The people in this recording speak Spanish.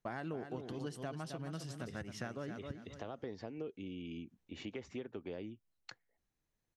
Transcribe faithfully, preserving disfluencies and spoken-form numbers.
palo o todo está más o menos estandarizado ahí. Estaba pensando y, y sí que es cierto que hay